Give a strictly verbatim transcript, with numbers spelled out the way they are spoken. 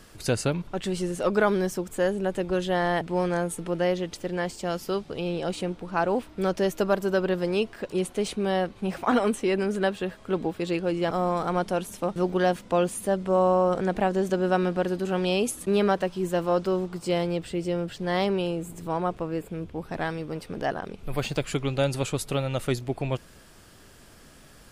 sukcesem? Oczywiście to jest ogromny sukces, dlatego że było nas bodajże czternaście osób i osiem pucharów. No to jest to bardzo dobry wynik. Jesteśmy, nie chwaląc, jednym z lepszych klubów, jeżeli chodzi o amatorstwo w ogóle w Polsce, bo naprawdę zdobywamy bardzo dużo miejsc. Nie ma takich zawodów, gdzie nie przyjdziemy przynajmniej z dwoma, powiedzmy, pucharami bądź medalami. No właśnie tak przeglądając waszą stronę na Facebooku,